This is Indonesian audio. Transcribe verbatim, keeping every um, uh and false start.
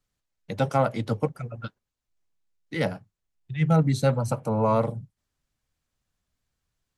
Itu kalau itu pun kalau nggak, iya, minimal bisa masak telur.